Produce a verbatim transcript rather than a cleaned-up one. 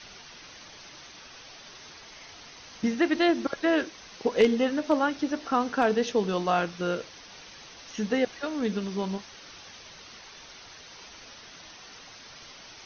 Bizde bir de böyle ko- ellerini falan kesip kan kardeş oluyorlardı. Siz de yapıyor muydunuz onu?